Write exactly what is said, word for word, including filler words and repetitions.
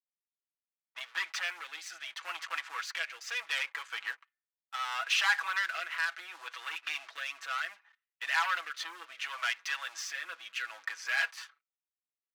The Big Ten releases the twenty twenty-four schedule same day, go figure. Uh, Shaq Leonard unhappy with late game playing time. In hour number two, we'll be joined by Dylan Sin of the Journal Gazette.